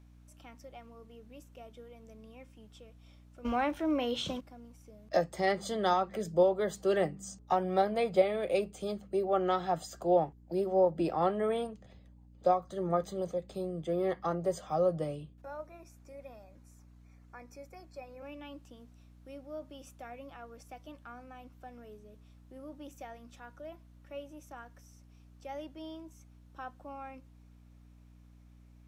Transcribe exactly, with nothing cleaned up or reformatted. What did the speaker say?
canceled and will be rescheduled in the near future. For more information, coming soon. Attention August Boulder students. On Monday, January eighteenth, we will not have school. We will be honoring Doctor Martin Luther King Junior on this holiday. Boulder students. On Tuesday, January nineteenth, we will be starting our second online fundraiser. We will be selling chocolate, crazy socks, jelly beans, popcorn,